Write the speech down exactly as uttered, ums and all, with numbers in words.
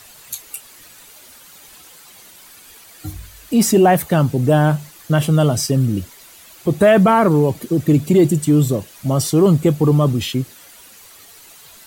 isi Life Camp gaa National Assembly, pụta ebe a rụrụ okirikiri etiti ụzọ ma soro nke Pụrụ Mabushi.